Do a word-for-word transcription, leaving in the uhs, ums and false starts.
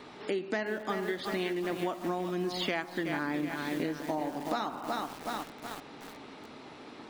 a better understanding of what Romans chapter nine is all about.